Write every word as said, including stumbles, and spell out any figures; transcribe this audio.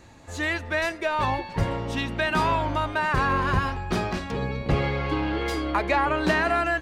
She's been gone, she's been on my mind. I got a letter